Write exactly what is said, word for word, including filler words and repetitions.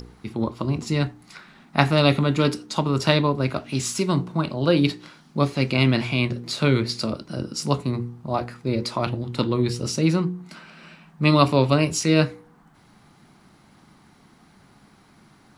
for Valencia. Atletico Madrid, top of the table, they got a seven-point lead with their game in hand too, so it's looking like their title to lose this season. Meanwhile for Valencia,